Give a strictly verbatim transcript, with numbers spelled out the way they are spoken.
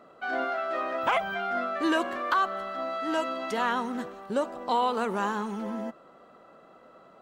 Look up, look down, look all around.